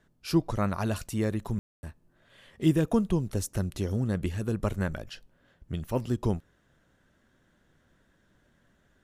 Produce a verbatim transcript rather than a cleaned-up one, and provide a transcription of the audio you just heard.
شكرا على اختياركم لنا. إذا كنتم تستمتعون بهذا البرنامج من فضلكم